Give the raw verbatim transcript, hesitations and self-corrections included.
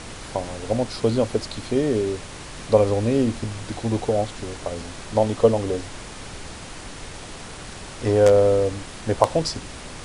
Enfin, vraiment, tu choisis en fait ce qu'il fait et dans la journée, il fait des cours de Coran, si tu veux, par exemple, dans l'école anglaise. Et euh, mais par contre, c'est